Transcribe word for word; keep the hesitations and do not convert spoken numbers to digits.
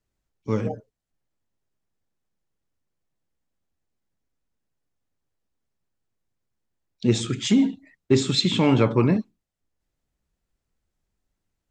Ouais. Les sushis, les sushis sont japonais?